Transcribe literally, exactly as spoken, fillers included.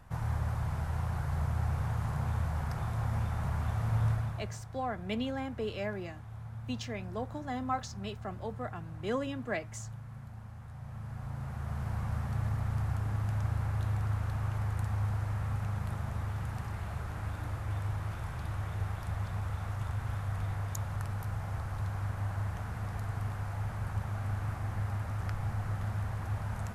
Explore Miniland Bay Area, featuring local landmarks made from over a million bricks.